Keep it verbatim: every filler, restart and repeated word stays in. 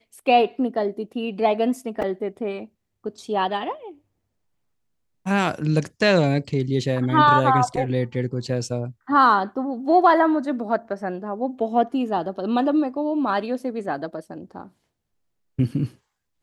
Skate निकलती थी, dragons निकलते थे। कुछ याद आ रहा है? हाँ लगता है खेलिए शायद मैं, हाँ हाँ ड्रैगन्स के वो रिलेटेड कुछ ऐसा। हाँ तो वो वो वाला मुझे बहुत पसंद था, वो बहुत ही ज्यादा पसंद, मतलब मेरे को वो मारियो से भी ज्यादा पसंद था।